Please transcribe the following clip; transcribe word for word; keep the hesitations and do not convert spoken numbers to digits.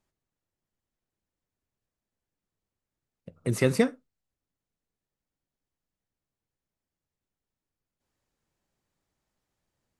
¿En ciencia?